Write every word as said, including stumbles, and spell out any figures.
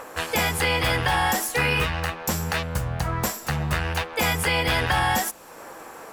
Dancing in the street.